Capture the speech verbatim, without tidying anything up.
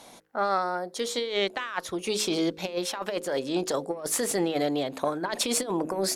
呃，就是大厨具其实陪消费者已经走过四十年的年头。那其实我们公司